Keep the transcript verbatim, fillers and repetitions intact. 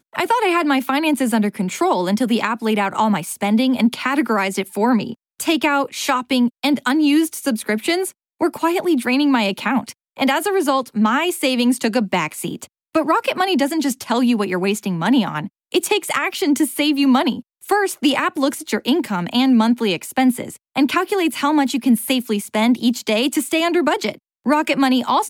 I thought I had my finances under control until the app laid out all my spending and categorized it for me. Takeout, shopping, and unused subscriptions were quietly draining my account. And as a result, my savings took a backseat. But Rocket Money doesn't just tell you what you're wasting money on. It takes action to save you money. First, the app looks at your income and monthly expenses and calculates how much you can safely spend each day to stay under budget. Rocket Money also